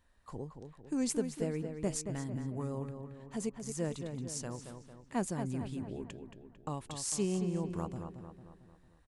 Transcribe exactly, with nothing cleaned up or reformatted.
who is the very best man in the world, has exerted himself, as I knew he would, after seeing your brother.